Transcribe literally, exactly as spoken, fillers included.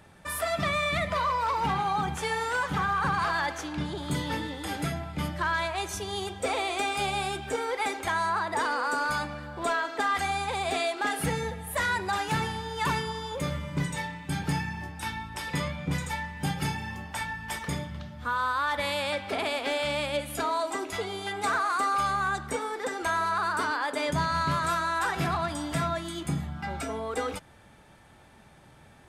晴れて早期が来るまではよいよい心